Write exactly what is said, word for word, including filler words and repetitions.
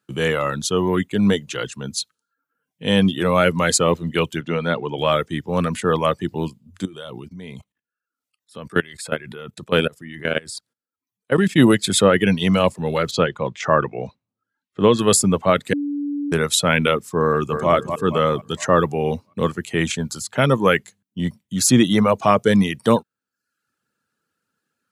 who they are. And so we can make judgments. And, you know, I myself am guilty of doing that with a lot of people, and I'm sure a lot of people do that with me. So I'm pretty excited to, to play that for you guys. Every few weeks or so, I get an email from a website called Chartable. For those of us in the podcast that have signed up for the pod, for the, the Chartable notifications, it's kind of like you, you see the email pop in, you don't